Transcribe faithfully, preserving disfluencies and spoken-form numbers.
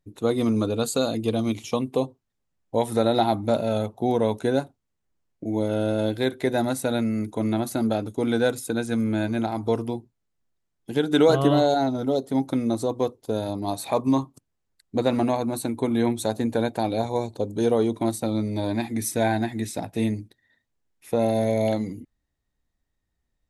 كنت باجي من المدرسة أجي رامي الشنطة وأفضل ألعب بقى كورة وكده. وغير كده مثلا كنا مثلا بعد كل درس لازم نلعب برضو. غير دلوقتي اه. بقى، أنا دلوقتي ممكن نظبط آه، مع أصحابنا، بدل ما نقعد مثلا كل يوم ساعتين تلاتة على القهوة. طب إيه رأيكم مثلا نحجز ساعة، نحجز ساعتين؟ ف